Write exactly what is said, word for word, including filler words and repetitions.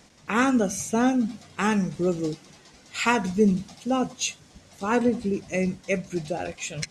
And the son and brother had been plunged violently in every direction.